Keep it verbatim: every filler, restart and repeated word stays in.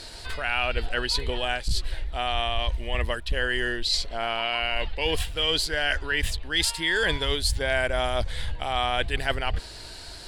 proud of every single last uh, one of our terriers, uh, both those that raced, raced here and those that uh, uh, didn't have an opportunity.